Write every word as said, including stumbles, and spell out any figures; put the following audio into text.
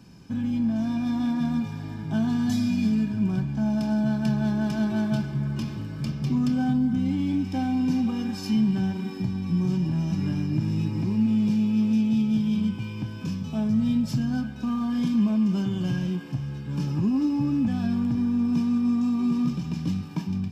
Air mata, bulan bintang bersinar menerangi bumi, angin sepoi membelai daun-daun.